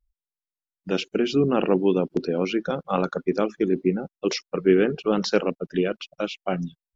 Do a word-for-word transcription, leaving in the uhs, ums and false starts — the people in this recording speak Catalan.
Després d'una rebuda apoteòsica a la capital filipina, els supervivents van ser repatriats a Espanya.